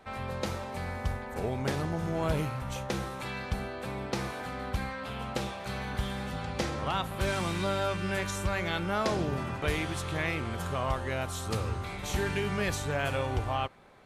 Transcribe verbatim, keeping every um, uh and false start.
for minimum wage. Well, I fell in love, next thing I know, the babies came, the car got slow. Sure do miss that old hot